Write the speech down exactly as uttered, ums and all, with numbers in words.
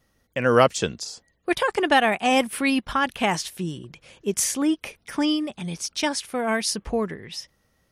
Interruptions. We're talking about our ad-free podcast feed. It's sleek, clean, and it's just for our supporters.